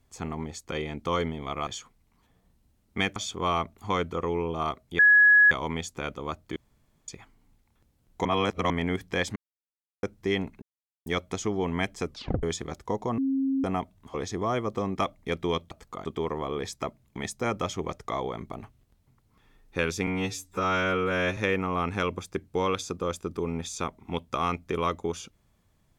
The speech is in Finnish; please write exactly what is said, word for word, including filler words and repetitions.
metsänomistajien toimiva ratkaisu. Metsäsvaa, hoito rullaa ja omistajat ovat tyytyväisiä. Komalle Dromin yhteismetsätettiin, jotta suvun metsät säilyisivät kokonaisena, olisi vaivatonta ja tuottatkaisu turvallista, omistajat asuvat kauempana. Helsingistä ajelee Heinolaan helposti puolessa toista tunnissa, mutta Antti Lakus